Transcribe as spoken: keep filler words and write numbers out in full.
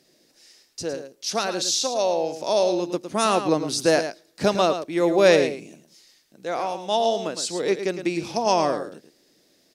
to try to solve all of the problems that come up your way. There are moments where it can be hard.